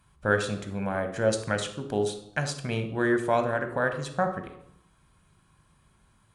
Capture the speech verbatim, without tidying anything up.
The person to whom I addressed my scruples asked me where your father had acquired his property.